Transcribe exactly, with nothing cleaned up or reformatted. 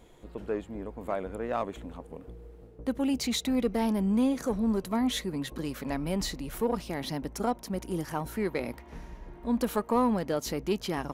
Dat op deze manier ook een veiligere jaarwisseling gaat worden. De politie stuurde bijna negenhonderd waarschuwingsbrieven naar mensen die vorig jaar zijn betrapt met illegaal vuurwerk. Om te voorkomen dat zij dit jaar